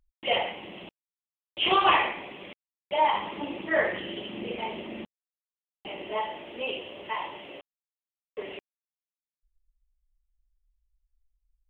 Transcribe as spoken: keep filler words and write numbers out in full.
Chart that converts the engine, and that makes that.